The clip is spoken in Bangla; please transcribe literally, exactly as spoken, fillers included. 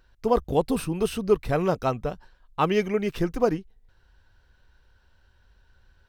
তোমার কত সুন্দর সুন্দর খেলনা, কান্তা। আমি এগুলো নিয়ে খেলতে পারি?